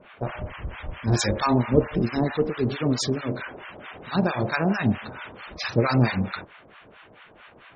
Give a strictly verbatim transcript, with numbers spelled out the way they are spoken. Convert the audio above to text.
なぜパンを持っていないことで議論するのか、まだわからないのか、悟らないのか。